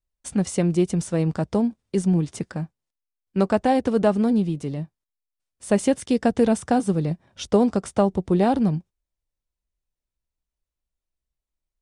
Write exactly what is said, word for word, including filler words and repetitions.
на всем детям своим котом из мультика. Но кота этого давно не видели. Соседские коты рассказывали, что он как стал популярным,